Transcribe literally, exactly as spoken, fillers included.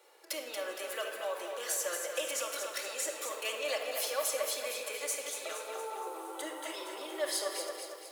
Soutenir le développement des personnes et des entreprises pour gagner la confiance et la fidélité de ses clients. Depuis mille neuf cent quatre-vingt-dix.